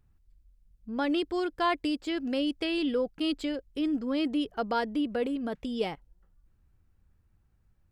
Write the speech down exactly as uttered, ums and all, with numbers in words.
मणिपुर घाटी च मेईतेई लोकें च हिंदुएं दी अबादी बड़ी मती ऐ।